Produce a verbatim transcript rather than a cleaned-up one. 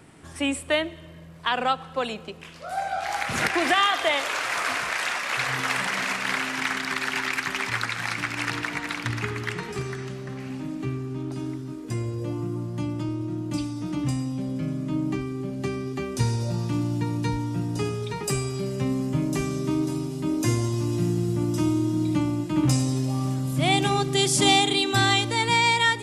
System a rock politic. Scusate!